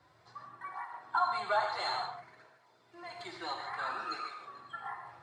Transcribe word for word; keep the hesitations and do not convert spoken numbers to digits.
I'll be right down. Make yourself come with me.